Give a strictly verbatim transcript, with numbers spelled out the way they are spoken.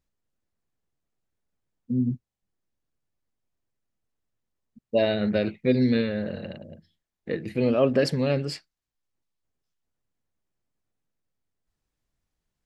مم. ده ده الفيلم آه، الفيلم الأول ده اسمه إيه يا هندسة؟